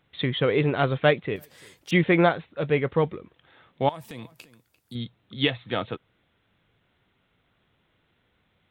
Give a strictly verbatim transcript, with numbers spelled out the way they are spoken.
so it isn't as effective. Do you think that's a bigger problem? Well, I think y- yes, the answer.